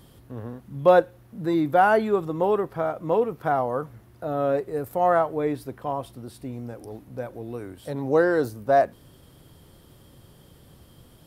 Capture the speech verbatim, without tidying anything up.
Mm-hmm. But the value of the motor po motive power uh, far outweighs the cost of the steam that will that will lose. And where is that